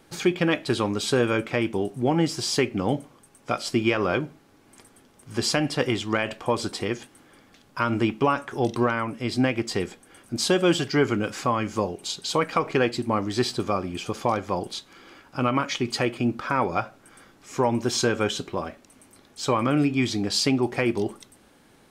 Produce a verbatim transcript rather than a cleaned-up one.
Three connectors on the servo cable. One is the signal, that's the yellow, the center is red positive, and the black or brown is negative. And servos are driven at five volts, so I calculated my resistor values for five volts, and I'm actually taking power from the servo supply. So I'm only using a single cable